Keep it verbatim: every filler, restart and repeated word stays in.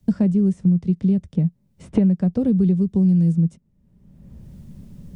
находилась внутри клетки, стены которой были выполнены из материала.